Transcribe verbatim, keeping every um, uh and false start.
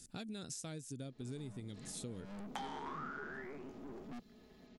I've not sized it up as anything of the sort.